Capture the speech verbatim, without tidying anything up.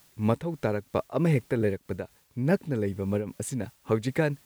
ꯃꯊꯧ ꯇꯥꯔꯛꯄ ꯑꯃꯍꯦꯛꯇ ꯂꯩꯔꯛꯄꯗ ꯅꯛꯅ ꯂꯩꯕ ꯃꯔꯝ ꯑꯁꯤꯅ ꯍꯧꯖꯤꯛꯀꯥꯟ